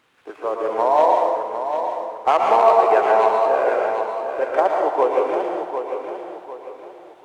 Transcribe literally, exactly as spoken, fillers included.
اما اگر دقت بکنید